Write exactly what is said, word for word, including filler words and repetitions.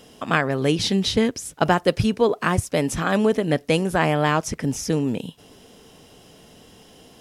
my relationships, about the people I spend time with and the things I allow to consume me.